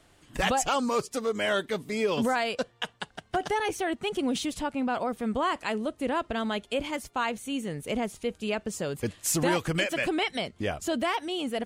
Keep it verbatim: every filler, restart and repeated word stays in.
That's but, how most of America feels. Right. But then I started thinking, when she was talking about Orphan Black, I looked it up and I'm like, it has five seasons. It has fifty episodes. It's a that, real commitment. It's a commitment. Yeah. So that means that if